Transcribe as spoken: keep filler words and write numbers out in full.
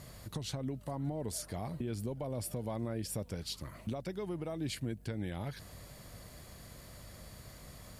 Koszalupa morska jest dobalastowana i stateczna. Dlatego wybraliśmy ten jacht.